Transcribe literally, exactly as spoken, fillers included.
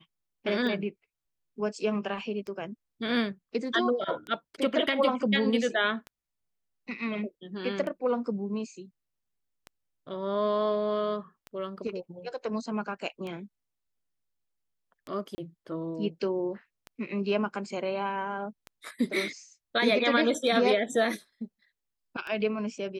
kredit mm. buat yang terakhir itu kan. Mm. Itu tuh anu, Peter pulang ke bumi gitu ta. Mm -mm. Peter pulang ke bumi sih. Oh, pulang ke Jadi bumi. Dia ketemu sama kakeknya. Oh gitu. Gitu. Mm-mm, dia makan sereal. Terus layaknya gitu manusia dia, biasa. Dia manusia biasa.